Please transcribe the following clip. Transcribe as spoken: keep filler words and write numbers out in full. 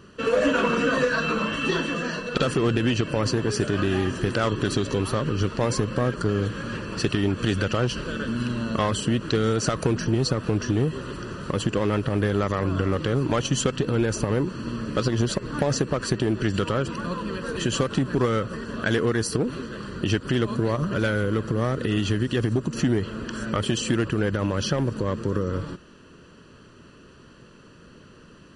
Tout à fait, au début, je pensais que c'était des pétards ou quelque chose comme ça. Je ne pensais pas que c'était une prise d'otage. Ensuite, euh, ça a continué, ça a continué. Ensuite, on entendait l'alarme de l'hôtel. Moi, je suis sorti un instant même, parce que je ne pensais pas que c'était une prise d'otage. Je suis sorti pour euh, aller au resto. J'ai pris le couloir, le, le couloir et j'ai vu qu'il y avait beaucoup de fumée. Ensuite, je suis retourné dans ma chambre quoi, pour... Euh,